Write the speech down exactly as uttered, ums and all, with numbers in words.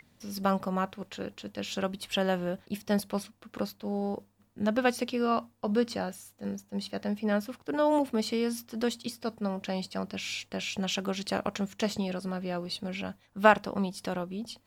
z bankomatu, czy, czy też robić przelewy i w ten sposób po prostu nabywać takiego obycia z tym, z tym światem finansów, który, no umówmy się, jest dość istotną częścią też, też naszego życia, o czym wcześniej rozmawiałyśmy, że warto umieć to robić.